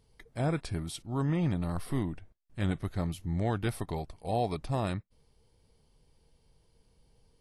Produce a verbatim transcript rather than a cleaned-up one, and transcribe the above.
additives remain in our food, and it becomes more difficult all the time